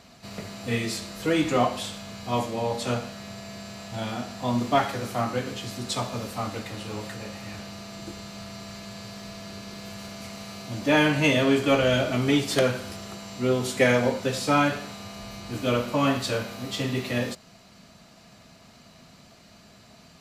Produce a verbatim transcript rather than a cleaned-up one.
is three drops of water uh, on the back of the fabric, which is the top of the fabric as we look at it here. And down here we've got a, a metre rule scale up this side. We've got a pointer which indicates